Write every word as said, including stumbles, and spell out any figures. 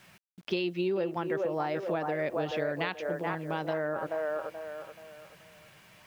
gave you a wonderful life, whether it was your natural born mother or